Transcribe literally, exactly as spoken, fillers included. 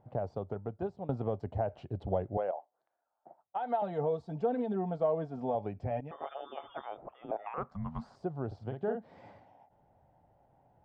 cast out there, but this one is about to catch its white whale. I'm Al, your host, and joining me in the room as always is lovely Tanya, and the vociferous Victor.